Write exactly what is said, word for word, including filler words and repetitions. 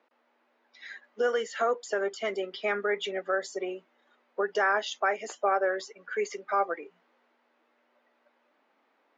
Lilly's hopes of attending Cambridge University were dashed by his father's increasing poverty.